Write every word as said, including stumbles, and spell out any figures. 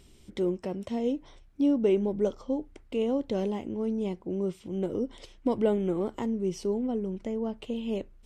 Trượng cảm thấy như bị một lực hút kéo trở lại ngôi nhà của người phụ nữ. Một lần nữa anh quỳ xuống và luồn tay qua khe hẹp.